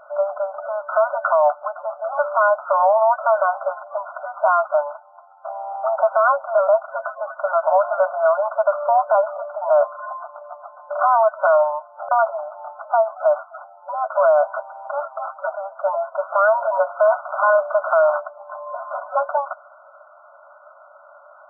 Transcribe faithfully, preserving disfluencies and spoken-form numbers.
A T T protocol, which has been applied for all automakers since two thousand. We divide the electric system of automobile into the four basic units: powertrain, body, chassis, network. This distribution is defined in the first character code. The second